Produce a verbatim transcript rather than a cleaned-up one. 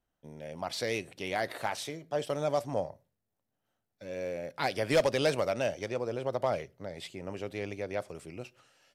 η Μαρσέη και η ΑΕΚ χάσει, πάει στον ένα βαθμό. Ε, α, για δύο αποτελέσματα, ναι, για δύο αποτελέσματα πάει. Ναι, ισχύει. Νομίζω ότι έλεγε διάφορο φίλος.